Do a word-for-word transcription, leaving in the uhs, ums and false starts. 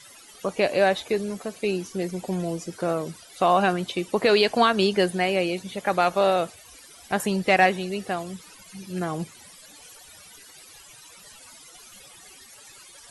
Porque eu acho que eu nunca fiz mesmo com música. Só realmente. Porque eu ia com amigas, né? E aí a gente acabava, assim, interagindo, então. Não.